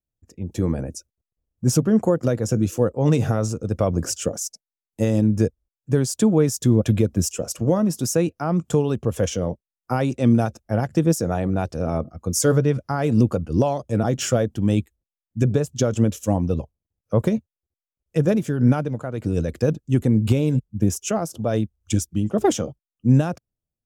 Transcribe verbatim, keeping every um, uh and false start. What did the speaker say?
in two minutes. The Supreme Court, like I said before, only has the public's trust. And there's two ways to, to get this trust. One is to say, I'm totally professional. I am not an activist and I am not a, a conservative. I look at the law and I try to make the best judgment from the law. Okay? And then if you're not democratically elected, you can gain this trust by just being professional, not